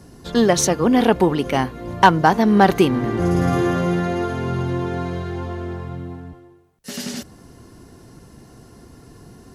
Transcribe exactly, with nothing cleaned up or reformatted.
La Segona República, amb Adam Martín.